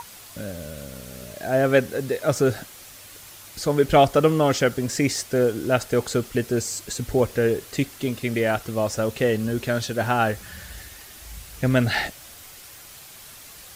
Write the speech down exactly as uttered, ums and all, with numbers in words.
Uh, jag vet, det, alltså som vi pratade om Norrköping sist, läste jag också upp lite supportertycken kring det, att det var så här, okej, okay, nu kanske det här, ja men